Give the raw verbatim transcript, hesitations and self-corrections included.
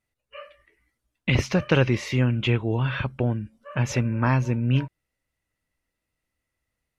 Esta tradición llegó a Japón hace más de mil.